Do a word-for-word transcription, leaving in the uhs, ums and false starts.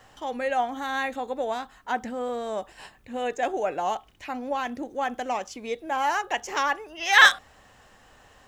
เขาไม่ร้องไห้เขาก็บอกว่าอ่ะเธอเธอจะหัวเราะทั้งวันทุกวันตลอดชีวิตนะกับฉันเงี้ย